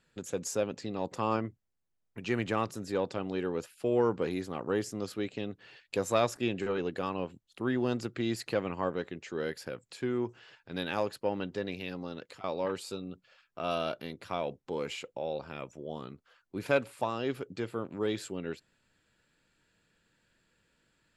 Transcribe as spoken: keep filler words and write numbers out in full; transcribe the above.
It's had seventeen all time. Jimmy Johnson's the all-time leader with four, but he's not racing this weekend. Keselowski and Joey Logano have three wins apiece. Kevin Harvick and Truex have two. And then Alex Bowman, Denny Hamlin, Kyle Larson, uh, and Kyle Busch all have one. We've had five different race winners